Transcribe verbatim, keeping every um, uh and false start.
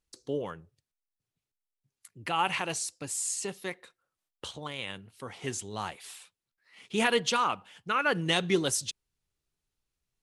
born, God had a specific plan for his life. He had a job, not a nebulous job.